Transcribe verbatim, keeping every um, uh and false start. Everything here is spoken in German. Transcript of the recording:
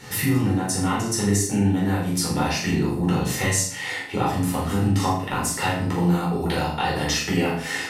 Führende Nationalsozialisten, Männer wie zum Beispiel Rudolf Hess, Joachim von Ribbentrop, Ernst Kaltenbrunner oder Albert Speer